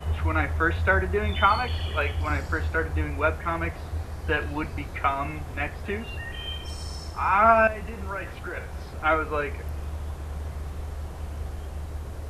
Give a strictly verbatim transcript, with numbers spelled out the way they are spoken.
when I first started doing comics, like when I first started doing web comics that would become Nextus, I didn't write scripts. I was like,